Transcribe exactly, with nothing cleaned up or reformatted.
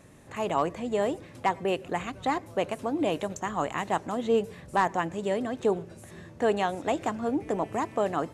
thay đổi thế giới, đặc biệt là hát rap về các vấn đề trong xã hội Ả Rập nói riêng và toàn thế giới nói chung. Thừa nhận lấy cảm hứng từ một rapper nổi